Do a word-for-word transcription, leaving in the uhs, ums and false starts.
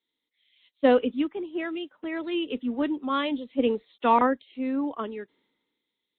So if you can hear me clearly, if you wouldn't mind just hitting star two on your